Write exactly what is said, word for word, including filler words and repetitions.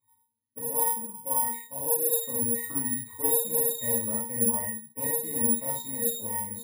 The blackbird watched all this from the tree, twisting its head left and right, blinking and tossing its wings.